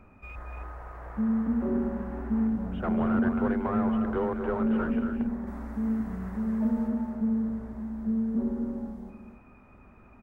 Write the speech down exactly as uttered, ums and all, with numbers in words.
Some one hundred twenty miles to go until insertion.